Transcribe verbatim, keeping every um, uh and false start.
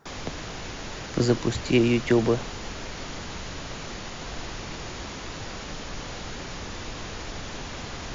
запусти ютуб